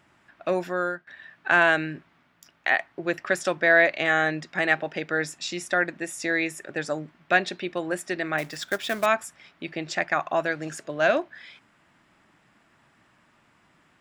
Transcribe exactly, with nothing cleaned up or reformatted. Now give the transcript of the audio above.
over um, at, with Crystal Barrett and Pineapple Papers. She started this series. There's a bunch of people listed in my description box. You can check out all their links below.